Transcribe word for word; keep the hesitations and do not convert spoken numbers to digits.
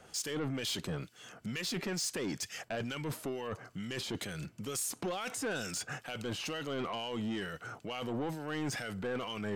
State of Michigan. Michigan State at number four, Michigan. The Spartans have been struggling all year, while the Wolverines have been on a